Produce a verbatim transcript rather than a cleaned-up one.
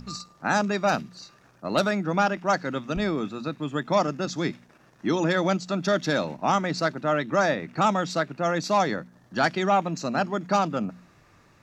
And events. A living dramatic record of the news as it was recorded this week. You'll hear Winston Churchill, Army Secretary Gray, Commerce Secretary Sawyer, Jackie Robinson, Edward Condon,